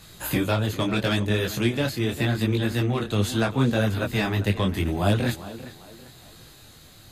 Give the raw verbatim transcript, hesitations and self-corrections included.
Ciudades completamente destruidas y decenas de miles de muertos. La cuenta desgraciadamente continúa. El resto...